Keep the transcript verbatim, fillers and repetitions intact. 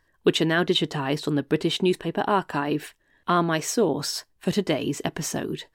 which are now digitised on the British Newspaper Archive, are my source for today's episode.